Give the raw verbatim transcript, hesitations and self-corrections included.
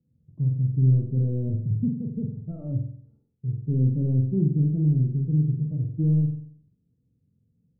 cosas que uno quiere ver. ¿Sabes? Este, pero sí, cuéntame, cuéntame qué te pareció.